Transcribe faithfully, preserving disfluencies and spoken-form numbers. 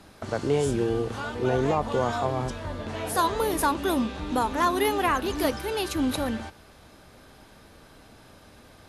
แบบนี้อยู่ในรอบตัวเขาครับสองมือสองกลุ่มบอกเล่าเรื่องราวที่เกิดขึ้นในชุมชน